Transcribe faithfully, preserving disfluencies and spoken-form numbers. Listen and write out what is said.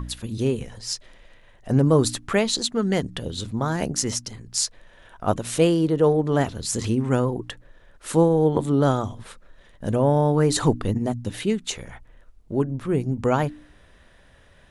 for years, and the most precious mementos of my existence are the faded old letters that he wrote, full of love, and always hoping that the future would bring bright